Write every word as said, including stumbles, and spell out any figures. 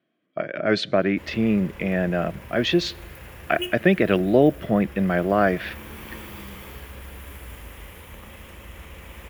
I, I was about eighteen, and um, I was just, I, I think, at a low point in my life.